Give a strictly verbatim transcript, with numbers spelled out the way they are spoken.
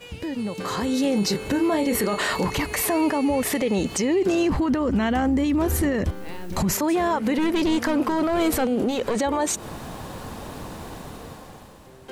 じゅっぷんの開演じゅっぷんまえですが、お客さんがもうすでにじゅうにんほど並んでいます。細谷ブルーベリー観光農園さんにお邪魔し